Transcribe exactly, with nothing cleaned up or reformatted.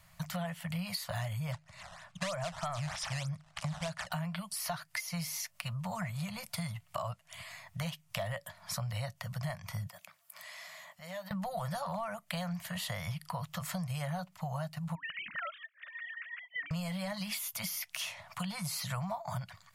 att varför det i Sverige bara fanns en, en anglosaxisk borgerlig typ av deckare, som det hette på den tiden. Vi hade båda var och en för sig gått och funderat på att det borde vara en mer realistisk polisroman